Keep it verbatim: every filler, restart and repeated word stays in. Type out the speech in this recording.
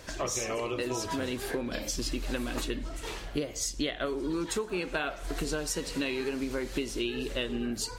Okay, as many formats as you can imagine. Yes, yeah. We were talking about, because I said, you know, you're going to be very busy and